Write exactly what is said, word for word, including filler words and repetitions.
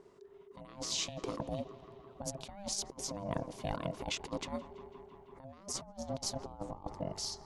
As she told me, was a curious specimen of the feline fish creature. Her massive was noticeably over weakness,